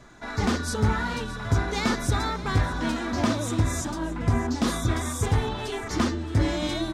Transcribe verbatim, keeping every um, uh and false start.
That's all right. That's all right, baby. Say sorry.